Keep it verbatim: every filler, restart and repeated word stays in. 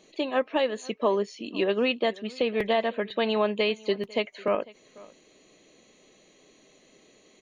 Regarding our privacy policy, you agreed that we save your data for twenty-one days to detect fraud.